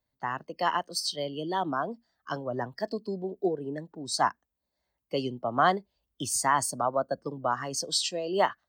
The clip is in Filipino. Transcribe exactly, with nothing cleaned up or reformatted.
Antarctica at Australia lamang ang walang katutubong uri ng pusa. Gayunpaman, isa sa bawat tatlong bahay sa Australia